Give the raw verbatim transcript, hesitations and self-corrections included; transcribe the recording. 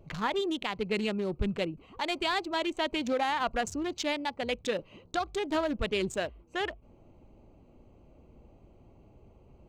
ઘારીની category અમે open કરી અને ત્યાં જ મારી સાથે જોડાયા આપણા સુરત શહેરના collector doctor Dhaval Patel sir. Sir